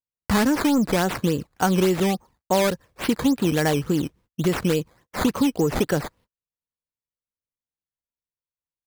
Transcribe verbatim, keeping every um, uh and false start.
اٹھارہ سو انچاس میں انگریزوں اور سکھوں کی لڑائی ہوئی جس میں سکھوں کو شکست